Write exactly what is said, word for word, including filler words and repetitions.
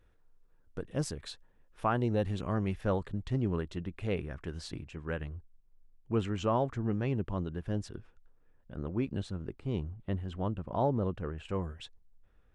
But Essex, finding that his army fell continually to decay after the siege of Reading, was resolved to remain upon the defensive, and the weakness of the king and his want of all military stores